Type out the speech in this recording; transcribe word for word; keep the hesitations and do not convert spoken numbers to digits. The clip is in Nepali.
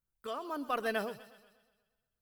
क मन पर्दैन हो।